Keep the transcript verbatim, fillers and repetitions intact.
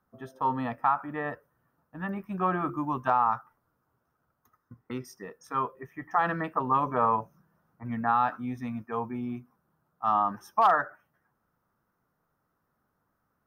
just told me I copied it. And then you can go to a Google Doc and paste it. So if you're trying to make a logo and you're not using Adobe um, Spark,